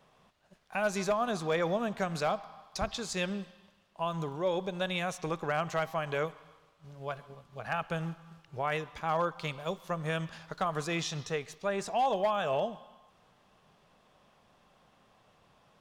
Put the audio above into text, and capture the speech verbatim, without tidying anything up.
As he's on his way, a woman comes up, touches him on the robe, and then he has to look around, try to find out what, what happened, why the power came out from him. A conversation takes place. All the while,